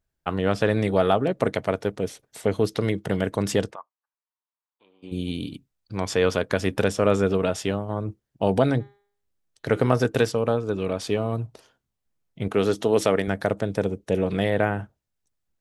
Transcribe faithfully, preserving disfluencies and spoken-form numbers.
A mí va a ser inigualable porque aparte pues fue justo mi primer concierto y no sé, o sea, casi tres horas de duración, o bueno, creo que más de tres horas de duración. Incluso estuvo Sabrina Carpenter de telonera.